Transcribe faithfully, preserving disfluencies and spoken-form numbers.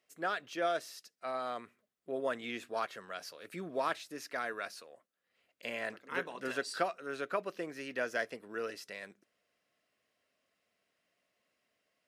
it's not just, um, well, one, you just watch him wrestle. If you watch this guy wrestle, and th- there's test. a cu- there's a couple things that he does that I think really stand.